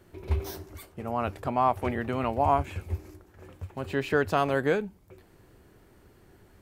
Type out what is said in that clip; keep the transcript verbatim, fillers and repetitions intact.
You don't want it to come off when you're doing a wash. Once your shirt's on there good,